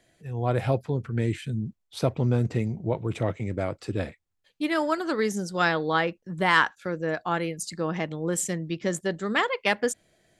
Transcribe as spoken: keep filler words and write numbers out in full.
and a lot of helpful information supplementing what we're talking about today. You know, one of the reasons why I like that for the audience to go ahead and listen, because the dramatic episode